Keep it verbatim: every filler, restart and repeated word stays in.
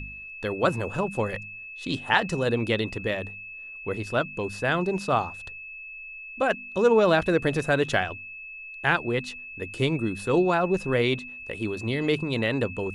There was no help for it. She had to let him get into bed, where he slept both sound and soft. But a little while after, the princess had a child, at which the king grew so wild with rage that he was near making an end of both